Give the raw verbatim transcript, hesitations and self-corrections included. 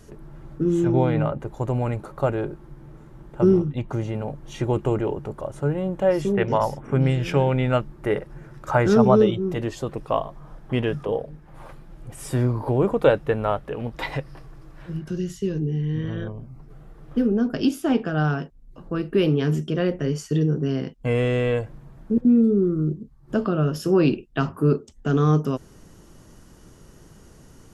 すごいなって、子供にかかる多分育児の仕事量とか、それに対してまあ不眠症になって会社まで行ってる人とか見ると、すごいことやってんなって思って。本当ですよね、うん、でもなんかいっさいから保育園に預けられたりするので、へー、うん、だからすごい楽だなとは